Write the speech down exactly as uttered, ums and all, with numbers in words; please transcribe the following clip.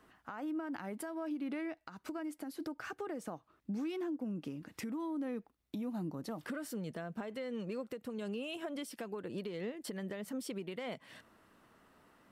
아이만 알자와히리를 아프가니스탄 수도 카불에서 무인 항공기, 그러니까 드론을 이용한 거죠? 그렇습니다. 바이든 미국 대통령이 현지 시각으로 일 일, 지난달 삼십일 일에